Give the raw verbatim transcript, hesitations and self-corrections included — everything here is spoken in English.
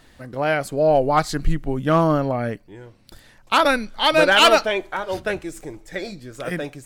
a glass wall watching people yawn. Like, yeah. I don't, I don't, but I don't I don't think, I don't think it's contagious. I it, think it's